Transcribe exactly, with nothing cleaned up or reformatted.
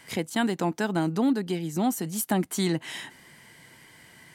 chrétiens détenteurs d'un don de guérison se distinguent-ils ?